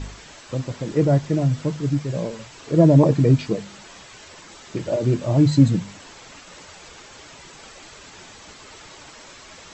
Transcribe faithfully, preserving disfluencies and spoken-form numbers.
فانت خل... ابعد كده عن الفتره دي كده، اه ابعد عن وقت العيد شويه، بيبقى بيبقى هاي سيزون.